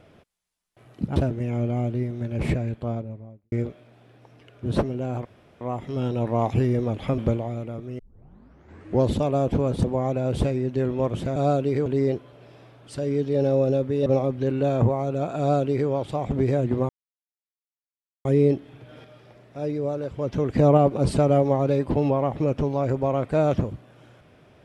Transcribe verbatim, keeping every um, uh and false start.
السميع العليم من الشيطان الرجيم. بسم الله الرحمن الرحيم. الحمد للعالمين، والصلاة والسلام على سيد المرسلين سيدنا ونبينا عبد الله وعلى آله وصحبه أجمعين. أيها الإخوة الكرام، السلام عليكم ورحمة الله وبركاته.